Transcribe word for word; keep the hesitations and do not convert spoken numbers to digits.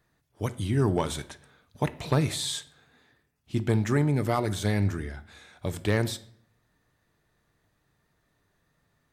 What year was it? What place? He'd been dreaming of Alexandria, of dance...